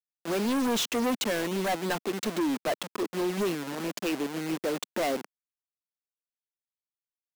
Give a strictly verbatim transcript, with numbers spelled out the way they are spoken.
When you wish to return, you have nothing to do but to put your ring on a table when you go to bed.